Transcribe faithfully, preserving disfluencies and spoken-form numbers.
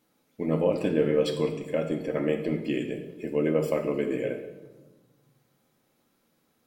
Una volta gli aveva scorticato interamente un piede e voleva farlo vedere.